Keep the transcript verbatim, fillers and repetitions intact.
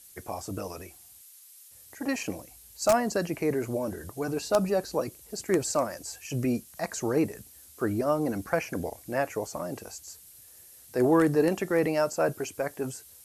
a possibility. Traditionally, science educators wondered whether subjects like history of science should be X-rated for young and impressionable natural scientists. They worried that integrating outside perspectives